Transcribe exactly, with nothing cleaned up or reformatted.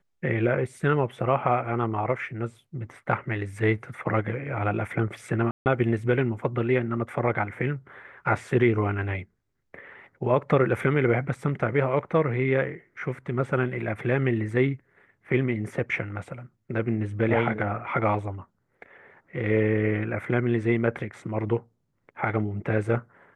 إيه، لا السينما بصراحة أنا ما أعرفش الناس بتستحمل إزاي تتفرج على الأفلام في السينما. أنا بالنسبة لي المفضل ليا إن أنا أتفرج على الفيلم على السرير وأنا نايم. وأكتر الأفلام اللي بحب أستمتع بيها أكتر هي شفت مثلا الأفلام اللي زي فيلم انسبشن مثلا، ده بالنسبة لي ايوه. حاجة حاجة عظمة. إيه، الأفلام اللي زي ماتريكس برضه حاجة ممتازة.